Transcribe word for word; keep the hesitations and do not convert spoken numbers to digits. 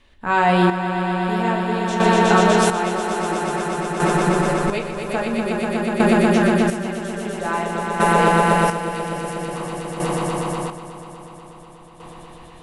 I have reached the other side of the quick, quick, quick, quick, quick, quick, quick, quick, quick, quick,